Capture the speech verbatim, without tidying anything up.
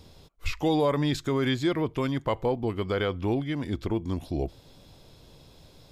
В школу армейского резерва Тони попал благодаря долгим и трудным хлопотам.